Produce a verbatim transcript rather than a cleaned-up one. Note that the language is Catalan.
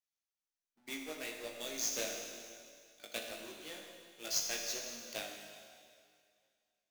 Viuen aiguamolls de... A Catalunya, l'estatge muntant.